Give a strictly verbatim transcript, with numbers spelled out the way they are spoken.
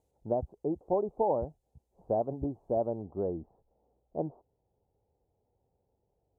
That's eight four four, seven seven, GRACE. And